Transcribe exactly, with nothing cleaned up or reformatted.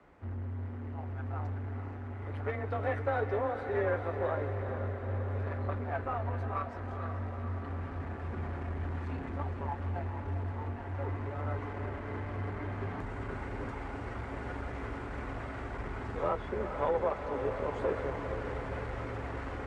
Ik spring er toch echt uit hoor, als die uh, gaat glijden. Mag ik net aan, als laatste verstaan. Zie je dat wel? Ja, half acht, dat is nog steeds.